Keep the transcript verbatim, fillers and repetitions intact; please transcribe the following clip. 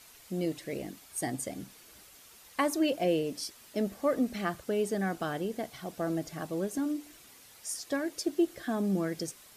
nutrient sensing. As we age, important pathways in our body that help our metabolism start to become more dis-